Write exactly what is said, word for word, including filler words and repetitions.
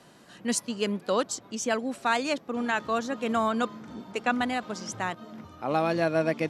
no estiguem tots, i si algú falla és per una cosa que no, no de cap manera pot estar. A la ballada d'aquest